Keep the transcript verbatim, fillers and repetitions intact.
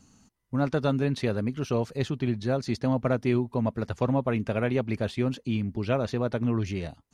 Una altra tendència de Microsoft és utilitzar el sistema operatiu com a plataforma per integrar-hi aplicacions i imposar la seva tecnologia.